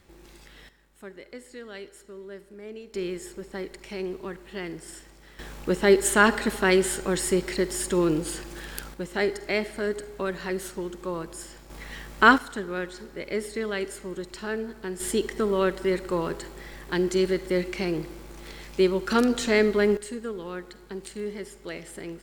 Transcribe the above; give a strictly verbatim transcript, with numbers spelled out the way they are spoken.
For the Israelites will live many days without king or prince, without sacrifice or sacred stones, without ephod or household gods. Afterward, the Israelites will return and seek the Lord their God and David their king. They will come trembling to the Lord and to his blessings,